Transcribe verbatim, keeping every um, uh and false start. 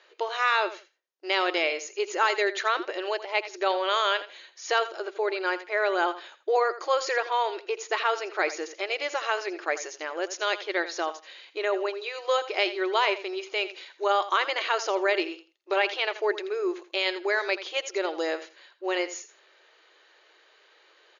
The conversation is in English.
people have nowadays. It's either Trump and what the heck is going on south of the forty-ninth parallel, or closer to home, it's the housing crisis. And it is a housing crisis now. Let's not kid ourselves. You know, when you look at your life and you think, well, I'm in a house already, but I can't afford to move, and where are my kids going to live when it's